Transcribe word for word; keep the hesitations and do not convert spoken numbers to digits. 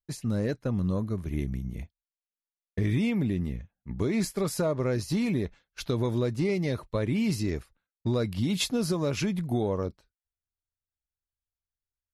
на это много времени. Римляне быстро сообразили, что во владениях паризиев логично заложить город.